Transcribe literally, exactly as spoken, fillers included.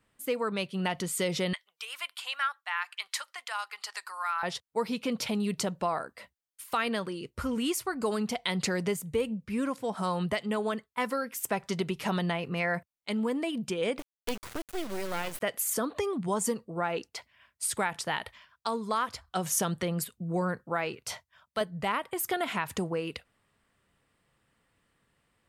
They were making that decision, David came out back and took the dog into the garage, where he continued to bark. Finally, police were going to enter this big, beautiful home that no one ever expected to become a nightmare, and when they did, they quickly realized that something wasn't right. Scratch that. A lot of somethings weren't right. But that is going to have to wait